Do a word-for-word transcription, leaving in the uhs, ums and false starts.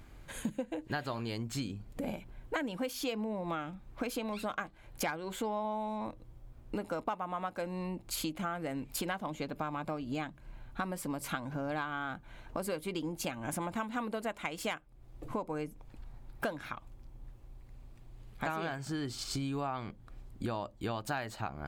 那种年纪。对，那你会羡慕吗？会羡慕说啊，假如说那个爸爸妈妈跟其他人、其他同学的爸妈都一样，他们什么场合啦，或者有去领奖啊什么，他们他们都在台下，会不会更好？当然是希望有有在场啊。